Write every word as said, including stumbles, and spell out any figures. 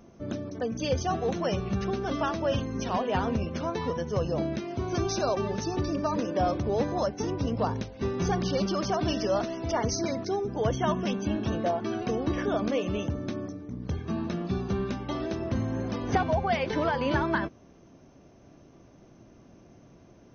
本届消博会充分发挥桥梁与窗口的作用，增设五千平方米的国货精品馆，向全球消费者展示中国消费精品的独特魅力。消博会除了琳琅满